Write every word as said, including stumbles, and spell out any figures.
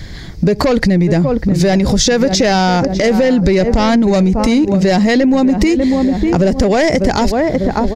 בכל קנה מידה. ואני חושבת שהאבל ביפן הוא אמיתי, וההלם הוא אמיתי, אבל אתה רואה את האף...